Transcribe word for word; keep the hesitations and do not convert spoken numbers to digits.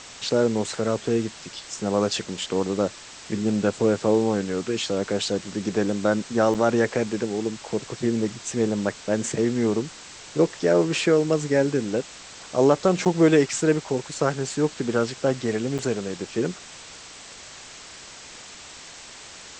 İşte Nosferatu'ya gittik. Sinemada çıkmıştı. Orada da William Dafoe falan oynuyordu. İşte arkadaşlar dedi gidelim. Ben yalvar yakar dedim. Oğlum korku filmine gitmeyelim bak ben sevmiyorum. Yok ya bir şey olmaz gel dediler. Allah'tan çok böyle ekstra bir korku sahnesi yoktu. Birazcık daha gerilim üzerineydi film.